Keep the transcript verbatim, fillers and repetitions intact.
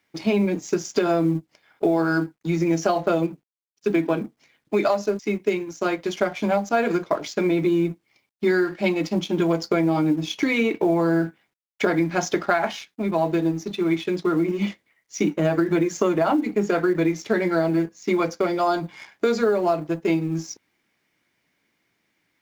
entertainment system or using a cell phone. It's a big one. We also see things like distraction outside of the car. So maybe you're paying attention to what's going on in the street or driving past a crash. We've all been in situations where we see everybody slow down because everybody's turning around to see what's going on. Those are a lot of the things